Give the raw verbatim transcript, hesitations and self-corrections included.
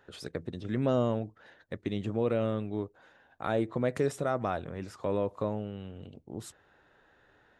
Pode fazer caipirinha de limão, caipirinha de morango. Aí como é que eles trabalham? Eles colocam os